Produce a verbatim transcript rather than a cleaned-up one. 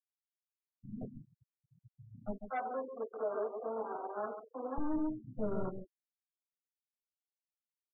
A public declaration of action to